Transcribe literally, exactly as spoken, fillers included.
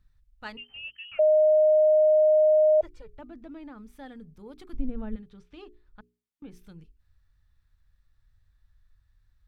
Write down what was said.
పని చట్టబద్ధమైన అంశాలను దోచుకు తినేవాళ్లను చూస్తే అనిపిస్తుంది.